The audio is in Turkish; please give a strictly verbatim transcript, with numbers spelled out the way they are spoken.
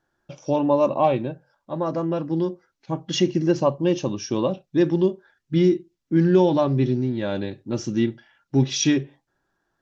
formalar aynı. Ama adamlar bunu farklı şekilde satmaya çalışıyorlar ve bunu bir ünlü olan birinin, yani nasıl diyeyim, bu kişi